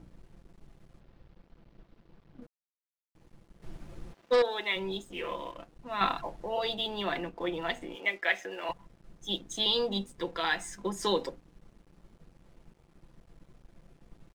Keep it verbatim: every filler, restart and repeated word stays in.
そうなんですよ。まあ、思い出には残りますね。なんかその、ち遅延率とかすごそうと